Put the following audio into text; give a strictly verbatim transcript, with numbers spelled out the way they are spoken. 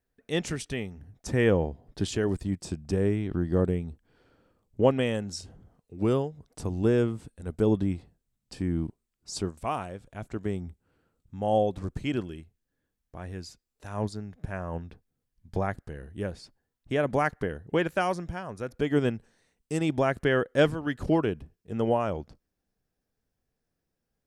Interesting tale to share with you today regarding one man's will to live and ability to survive after being mauled repeatedly by his thousand-pound black bear. Yes, he had a black bear. Weighed a thousand pounds. That's bigger than any black bear ever recorded in the wild.